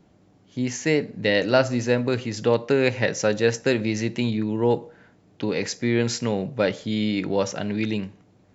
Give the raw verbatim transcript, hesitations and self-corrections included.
he said that last December his daughter had suggested visiting Europe to experience snow but he was unwilling